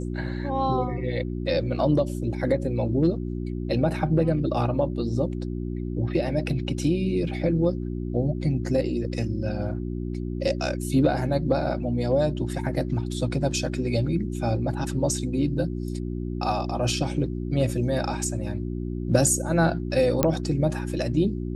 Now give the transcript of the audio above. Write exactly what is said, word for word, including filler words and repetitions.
واو. ومن انظف الحاجات الموجوده. المتحف ده جنب الاهرامات بالظبط، وفي اماكن كتير حلوه، وممكن تلاقي ال- في بقى هناك بقى مومياوات، وفي حاجات محطوطه كده بشكل جميل. فالمتحف المصري الجديد ده آه، ارشح لك مية في المية احسن يعني. بس انا آه، رحت المتحف القديم